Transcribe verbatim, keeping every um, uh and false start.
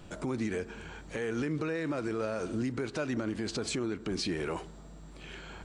come dire, è l'emblema della libertà di manifestazione del pensiero.